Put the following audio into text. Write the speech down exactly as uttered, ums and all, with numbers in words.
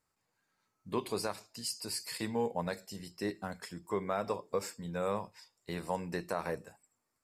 D'autres artistes scrimo en activité incluent Comadre, Off Minor et Vendetta Red.